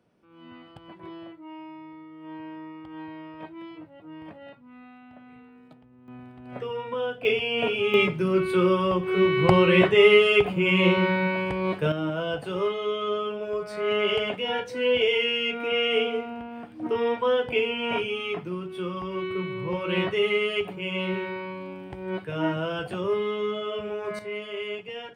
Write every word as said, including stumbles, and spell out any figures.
তোমাকে দু চোখ ভরে দেখে কাজল মুছে গেছে কে, তোমাকে দু চোখ ভরে দেখে কাজল